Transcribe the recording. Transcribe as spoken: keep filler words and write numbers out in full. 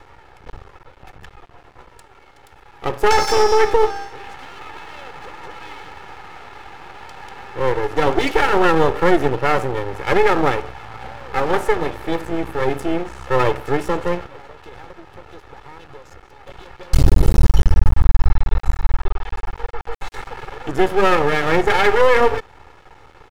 Upside Carmichael? There it is. Yo, we kind of went a little crazy in the passing games. I think I'm like, I want to say like fifty for eighteen for like three something. He just went on a rant. I really hope.